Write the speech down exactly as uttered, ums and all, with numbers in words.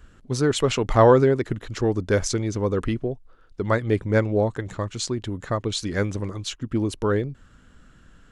Was there a special power there that could control the destinies of other people, that might make men walk unconsciously to accomplish the ends of an unscrupulous brain?